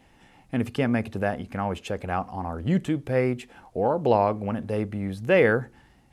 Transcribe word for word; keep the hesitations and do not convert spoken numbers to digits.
And if you can't make it to that, you can always check it out on our YouTube page or our blog when it debuts there.